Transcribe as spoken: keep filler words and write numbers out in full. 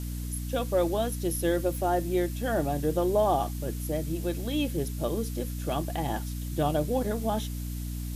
Chopra was to serve a five-year term under the law, but said he would leave his post if Trump asked. Donna Warder, Washington.